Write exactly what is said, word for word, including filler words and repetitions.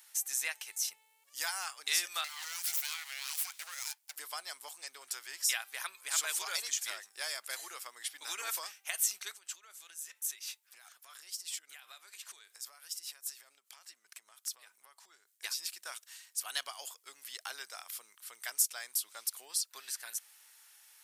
Das Dessertkätzchen. Ja, und immer. Wir waren ja am Wochenende unterwegs. Ja, wir haben, wir haben bei Rudolf gespielt. Tagen. Ja, ja, bei Rudolf haben wir gespielt. Rudolf, herzlichen Glückwunsch, Rudolf wurde siebzig. Ja, war richtig schön. Ja, war wirklich cool. Es war richtig herzlich. Wir haben eine Party mitgemacht. Es war, ja. war cool. Hätte ja. ich nicht gedacht. Es waren aber auch irgendwie alle da, von, von ganz klein zu ganz groß. Bundeskanzler.